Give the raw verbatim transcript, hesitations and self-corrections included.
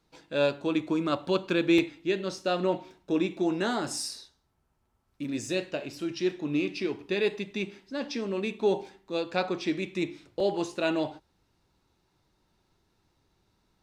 koliko ima potrebe, jednostavno koliko nas ili zeta i svoju ćerku neće opteretiti, znači onoliko kako će biti obostrano